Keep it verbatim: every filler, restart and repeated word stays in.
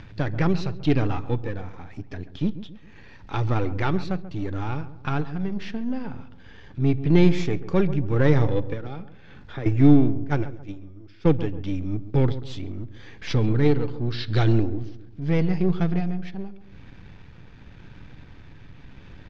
גם סאטירה לאופרה האיטלקית, אבל גם סאטירה על הממשלה, מפני שכל גיבורי האופרה היו גנבים, שודדים, פורצים, שומרי רכוש גנוב, ואלה היו חברי הממשלה.